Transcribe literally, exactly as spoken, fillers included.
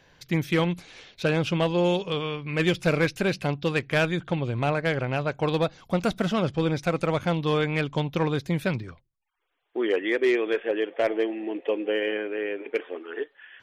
extinción se hayan sumado uh, medios terrestres tanto de Cádiz como de Málaga, Granada, Córdoba. ¿Cuántas personas pueden estar trabajando en el control de este incendio? Uy, allí he habido desde ayer tarde un montón de, de, de personas, ¿eh?